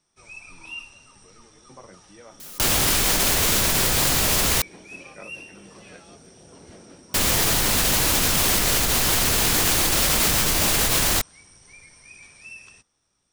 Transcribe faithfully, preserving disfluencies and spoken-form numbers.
Y bueno, yo vivo en Barranquilla bastante. Claro, que no me contesto.